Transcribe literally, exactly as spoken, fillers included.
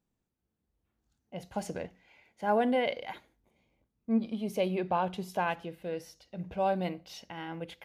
as possible. So I wonder, you say you're about to start your first employment, um, which